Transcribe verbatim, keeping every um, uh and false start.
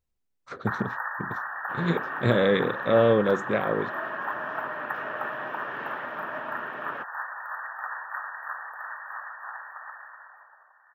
أيوه، آه والأسلحة وال